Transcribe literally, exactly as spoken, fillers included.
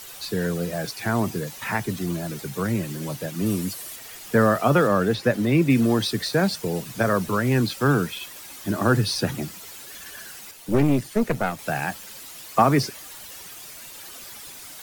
necessarily as talented at packaging that as a brand and what that means. There are other artists that may be more successful that are brands first and artists second. When you think about that, obviously,